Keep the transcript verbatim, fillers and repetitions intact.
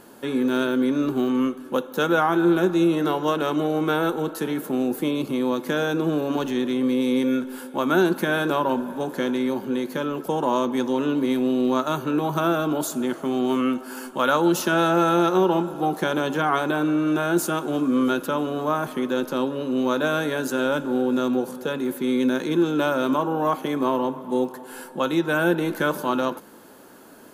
منهم واتبع الذين ظلموا ما أترفوا فيه وكانوا مجرمين وما كان ربك ليهلك القرى بظلم وأهلها مصلحون ولو شاء ربك لجعل الناس أمة واحدة ولا يزالون مختلفين إلا من رحم ربك ولذلك خلق